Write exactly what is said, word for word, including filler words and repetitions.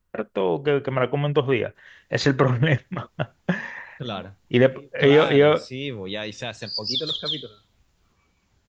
cierto que, que me la como en dos días. Es el problema. Claro. Y de- yo, Claro, yo, sí, pues ya, y se hacen poquitos los capítulos.